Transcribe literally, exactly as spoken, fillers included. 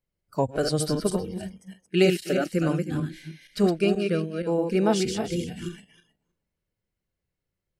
Koppen som stod på golvet. Lyfte den till mamma. Tog en klunk och grimaserade.